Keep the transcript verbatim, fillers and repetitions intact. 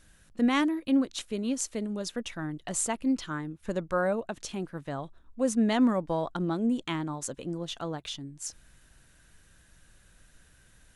The manner in which Phineas Finn was returned a second time for the borough of Tankerville was memorable among the annals of English elections.